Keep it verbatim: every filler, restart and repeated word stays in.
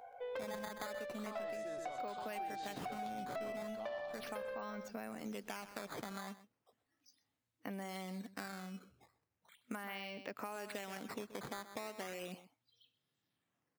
And then that opportunity to go play professionally in Sweden for softball, and so I went and did that for a summer. And then um, my the college I went to for softball, they